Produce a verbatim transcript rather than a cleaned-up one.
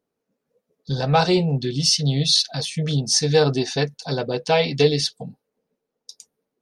La marine de Licinius a subi une sévère défaite à la bataille d'Hellespont.